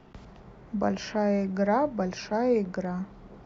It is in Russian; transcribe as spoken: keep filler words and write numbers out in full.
большая игра большая игра